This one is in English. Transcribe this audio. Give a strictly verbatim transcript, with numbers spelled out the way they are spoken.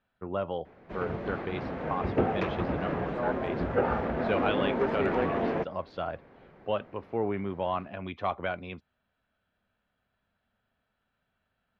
level for third base and possibly finishes the number one third baseman. So I like Gunnar Henderson's upside. But before we move on and we talk about names